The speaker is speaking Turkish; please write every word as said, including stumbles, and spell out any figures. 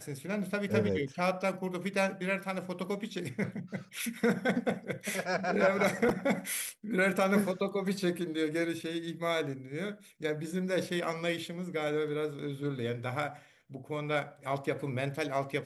filan. Tabii tabii diyor. Evet. Kağıttan kurdu bir tane, birer tane fotokopi çek. birer, birer tane fotokopi çekin diyor. Geri şeyi ihmal edin diyor. Yani bizim de şey anlayışımız galiba biraz özürlü. Yani daha bu konuda altyapı, mental altyapı